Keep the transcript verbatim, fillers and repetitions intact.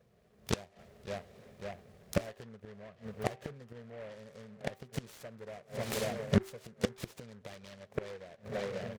Yeah, yeah, yeah. I couldn't agree more. I couldn't agree more, and, and I think you summed it up. Summed it up in such an interesting and dynamic way that, way that